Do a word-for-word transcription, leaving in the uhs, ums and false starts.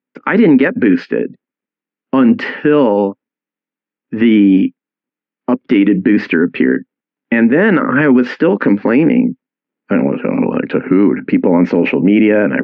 I didn't get boosted until the updated booster appeared. And then I was still complaining. I don't want to like to hoot people on social media, and I